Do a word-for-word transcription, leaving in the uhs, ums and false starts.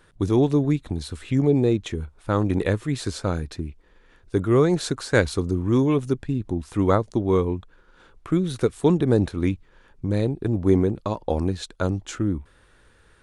With all the weakness of human nature found in every society, the growing success of the rule of the people throughout the world proves that fundamentally men and women are honest and true.